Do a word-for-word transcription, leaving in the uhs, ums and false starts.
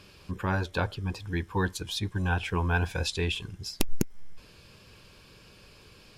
comprised documented reports of supernatural manifestations.